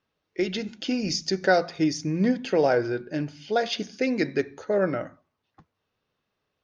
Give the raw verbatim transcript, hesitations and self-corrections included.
Agent Keys took out his neutralizer and flash-thinged the coroner.